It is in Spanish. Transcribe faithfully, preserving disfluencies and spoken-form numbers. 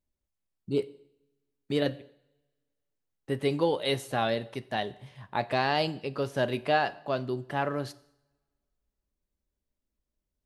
Mi- Mira, te tengo esta, a ver qué tal. Acá en, en Costa Rica, cuando un carro es...